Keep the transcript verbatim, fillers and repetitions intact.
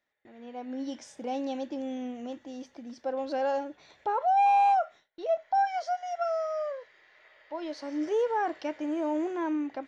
Una manera muy extraña. Mete un. Mete este disparo. Vamos a ver. ¡Pavo! ¡Y el pollo Saldívar! Pollo Saldívar, que ha tenido una